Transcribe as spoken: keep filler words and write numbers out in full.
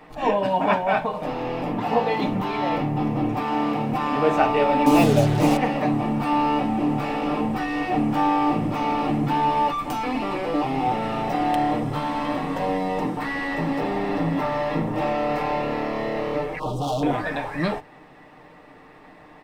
โอ้โหเขาเป็นอย่างนี้เลยบริษัทเดียวกันยังเล่นเลย